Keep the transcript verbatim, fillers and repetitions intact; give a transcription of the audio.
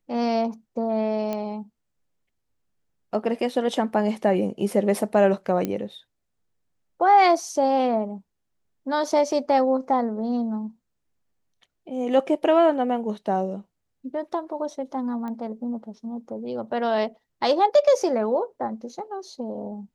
Este, ¿O crees que solo champán está bien y cerveza para los caballeros? puede ser. No sé si te gusta el vino. Eh, los que he probado no me han gustado. Yo tampoco soy tan amante del vino, pues no te digo, pero eh, hay gente que sí le gusta, entonces no sé.